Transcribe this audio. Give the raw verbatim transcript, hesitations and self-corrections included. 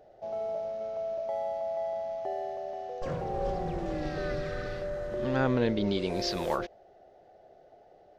I'm gonna be needing some more.